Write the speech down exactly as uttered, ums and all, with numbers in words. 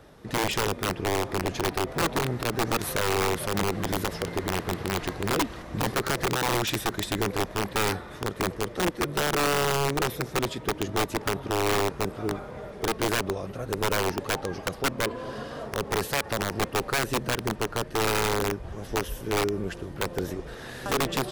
Timișoara pentru conducere tripulată, într-adevăr s-au mobilizat foarte bine pentru meciul cu noi. Din păcate n-am reușit să câștigăm trei puncte foarte importante, dar vreau să felicit totuși băieții pentru, pentru repriza a doua. Într-adevăr au jucat, au jucat fotbal, au presat, am avut ocazii, dar din păcate a fost, nu știu, prea târziu. Fericit